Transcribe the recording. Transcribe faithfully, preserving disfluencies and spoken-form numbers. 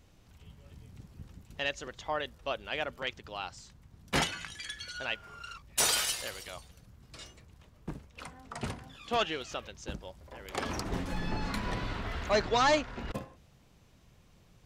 And it's a retarded button. I gotta break the glass. And I... There we go. Told you it was something simple. There we go. Like, why?